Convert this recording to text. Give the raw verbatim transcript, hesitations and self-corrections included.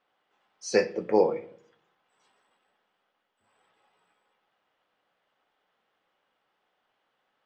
said the boy.